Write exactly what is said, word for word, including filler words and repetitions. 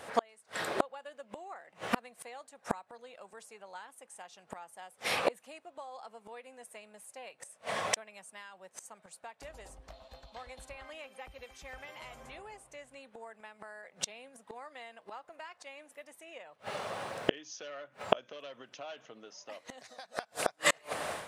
placed, but whether the board, having failed to properly oversee the last succession process, is capable of avoiding the same mistakes. Joining us now with some perspective is Morgan Stanley Executive Chairman and newest Disney board member, James Gorman. Welcome back, James. Good to see you. Hey, Sarah. I thought I retired from this stuff.